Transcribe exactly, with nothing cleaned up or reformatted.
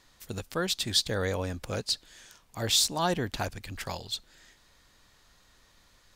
for the first two stereo inputs are slider type of controls.